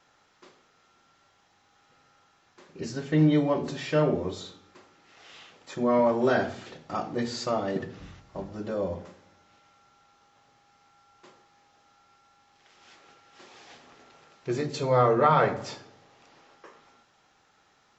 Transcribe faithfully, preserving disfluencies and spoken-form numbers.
Is the thing you want to show us to our left at this side of the door? Is it to our right?